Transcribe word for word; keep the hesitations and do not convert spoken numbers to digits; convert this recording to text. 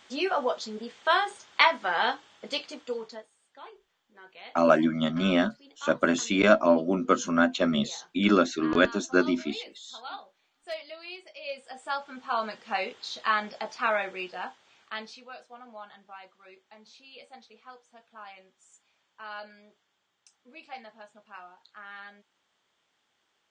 You are watching the first ever Addictive Daughter Skype Nugget. A la llunyania s'aprecia algun personatge més i les siluetes d'edificis. So Louise is a self-empowerment coach and a tarot reader, and she works one-on-one and via group, and she essentially helps her clients um, reclaim their personal power and